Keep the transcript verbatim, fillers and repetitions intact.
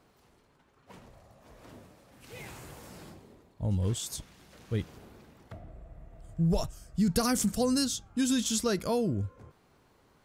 Almost. Wait. What? You died from falling this? Usually it's just like, oh.